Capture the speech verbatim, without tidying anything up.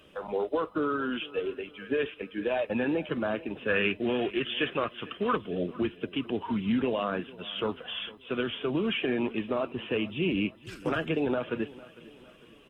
are more workers, they, they do this and do that. And then they come back and say, well, it's just not supportable with the people who utilize the service. So their solution is not to say, gee, we're not getting enough of this